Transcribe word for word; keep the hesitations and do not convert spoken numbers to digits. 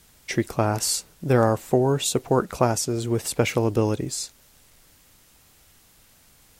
Infantry class, there are four support classes with special abilities.